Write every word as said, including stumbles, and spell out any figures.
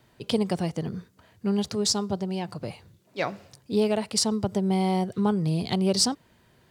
í kynningaþættinum. Núna ert þú í sambandi með Jakobi. Já. Ég er ekki í sambandi með manni, en ég er í sambandi